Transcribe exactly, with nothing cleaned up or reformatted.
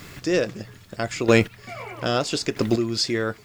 did, actually. Uh, let's just get the blues here.